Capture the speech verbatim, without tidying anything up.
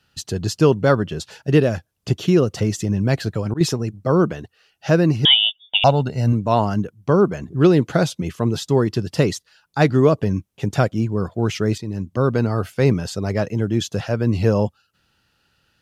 to distilled beverages. I did a tequila tasting in Mexico and recently bourbon. Heaven Hill bottled in bond bourbon really impressed me from the story to the taste. I grew up in Kentucky where horse racing and bourbon are famous, and I got introduced to Heaven Hill